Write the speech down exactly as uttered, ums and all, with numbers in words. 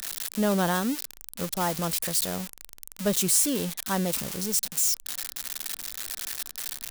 "No, madame," replied Monte Cristo; "but you see I make no resistance."